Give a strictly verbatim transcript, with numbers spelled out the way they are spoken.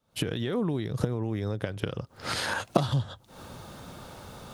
觉得也有露营，很有露营的感觉了啊。